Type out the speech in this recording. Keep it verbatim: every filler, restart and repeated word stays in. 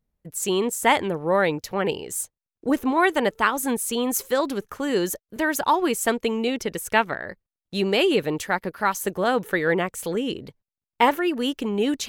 Scenes set in the Roaring Twenties. With more than a thousand scenes filled with clues, there's always something new to discover. You may even trek across the globe for your next lead. Every week, new